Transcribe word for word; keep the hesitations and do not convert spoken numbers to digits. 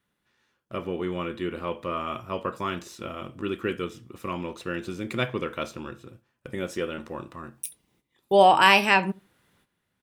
of what we want to do to help uh, help our clients uh, really create those phenomenal experiences and connect with our customers. I think that's the other important part. Well, I have